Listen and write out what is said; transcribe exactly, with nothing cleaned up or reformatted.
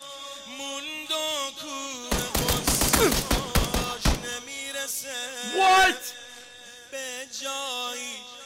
What?